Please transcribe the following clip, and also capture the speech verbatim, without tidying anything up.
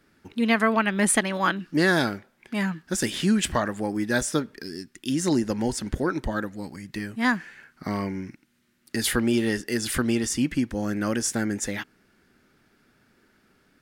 You never want to miss anyone. Yeah. Yeah. That's a huge part of what we, that's the easily the most important part of what we do. Yeah. Um, is for me to, is for me to see people and notice them and say,